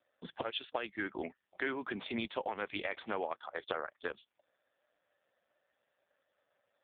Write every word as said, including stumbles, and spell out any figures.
was purchased by Google, Google continued to honor the X No Archive directive.